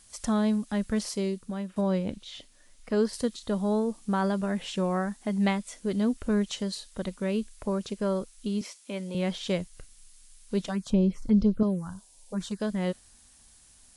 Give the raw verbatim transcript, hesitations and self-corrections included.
This time I pursued my voyage, coasted the whole Malabar shore, and met with no purchase but a great Portugal East India ship, which I chased into Goa, where she got out